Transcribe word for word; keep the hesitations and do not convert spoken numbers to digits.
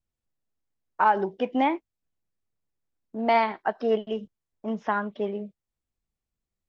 आलू कितने? मैं अकेली, इंसान के लिए।